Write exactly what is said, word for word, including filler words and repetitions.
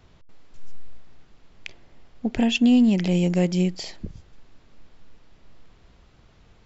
упражнения для ягодиц